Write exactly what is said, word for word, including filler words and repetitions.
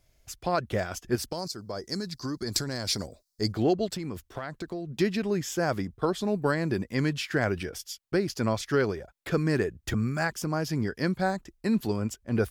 This podcast is sponsored by Image Group International, a global team of practical, digitally savvy personal brand and image strategists based in Australia, committed to maximizing your impact, influence, and